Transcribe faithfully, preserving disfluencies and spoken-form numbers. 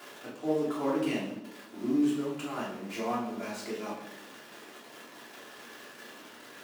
I pull the cord again, lose no time in drawing the basket up.